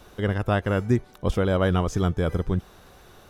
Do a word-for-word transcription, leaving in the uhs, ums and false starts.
ගැන කතා කරද්දී ඕස්ට්‍රේලියාවයි නවසීලන්තය අතර පුංචි